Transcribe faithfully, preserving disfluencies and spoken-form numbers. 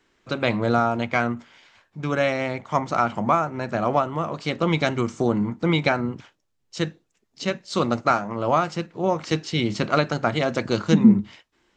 จะแบ่งเวลาในการดูแลความสะอาดของบ้านในแต่ละวันว่าโอเคต้องมีการดูดฝุ่นต้องมีการเช็ดเช็ดส่วนต่างๆหรือว่าเช็ดอ้วกเช็ดฉี่เช็ดอะไรต่างๆที่อาจจะเกิดขึ้น